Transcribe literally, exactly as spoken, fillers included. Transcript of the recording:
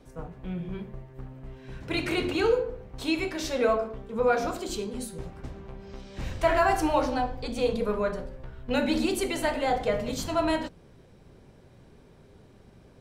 Угу. Прикрепил Киви кошелек. Вывожу в течение суток. Торговать можно, и деньги выводят. Но бегите без оглядки от личного менеджера.